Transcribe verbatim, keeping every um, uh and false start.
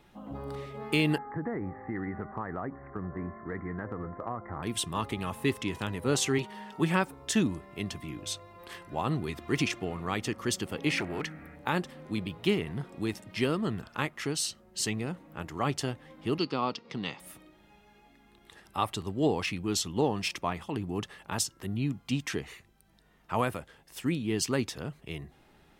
In today's series of highlights from the Radio Netherlands archives marking our fiftieth anniversary, we have two interviews. One with British-born writer Christopher Isherwood, and we begin with German actress, singer and writer Hildegard Knef. After the war, she was launched by Hollywood as the new Dietrich. However, three years later, in